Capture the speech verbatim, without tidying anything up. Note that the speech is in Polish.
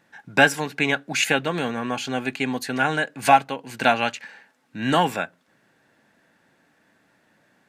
bez wątpienia uświadomią nam nasze nawyki emocjonalne, warto wdrażać nowe.